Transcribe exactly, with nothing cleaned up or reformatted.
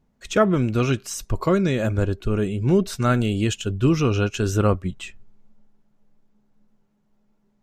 Chciałbym dożyć spokojnej emerytury i móc na niej jeszcze dużo rzeczy zrobić.